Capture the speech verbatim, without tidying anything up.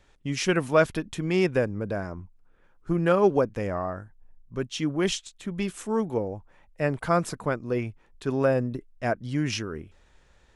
You should have left it to me then, madame, who know what they are, but you wished to be frugal, and consequently to lend at usury.